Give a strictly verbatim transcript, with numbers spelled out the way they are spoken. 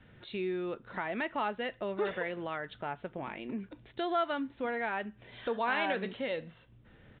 to cry in my closet over a very large glass of wine. Still love them, swear to God. The wine um, or the kids?